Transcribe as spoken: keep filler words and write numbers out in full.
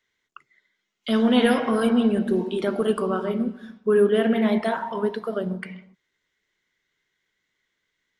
Egunero hogei minutu irakurriko bagenu, gure ulermena eta hobetuko genuke.